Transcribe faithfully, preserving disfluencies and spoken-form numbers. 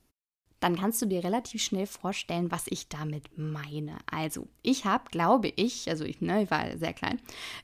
dann kannst du dir relativ schnell vorstellen, was ich damit meine. Also, ich habe, glaube ich, also ich, ne, ich war sehr klein,